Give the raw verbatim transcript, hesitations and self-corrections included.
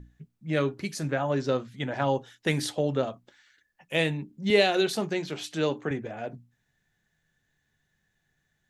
you know, peaks and valleys of, you know, how things hold up. And yeah, there's some things that are still pretty bad.